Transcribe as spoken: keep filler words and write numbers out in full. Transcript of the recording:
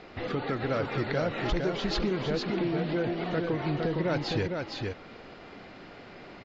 Fotografika przede wszystkim taką integrację.